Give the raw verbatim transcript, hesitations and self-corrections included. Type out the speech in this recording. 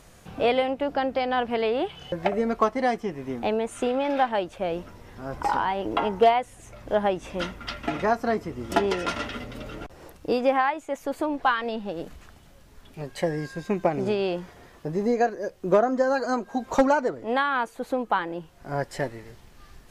L N to container भेलै दीदी में कथि रहै छै दीदी एमे सीमेंट रहै छै अच्छा आ गैस रहै छै गैस रहै छै दीदी जी ई जे है से सुसुम पानी है अच्छा ये सुसुम पानी जी दीदी अगर गरम ज्यादा खौला देबे ना सुसुम पानी अच्छा दीदी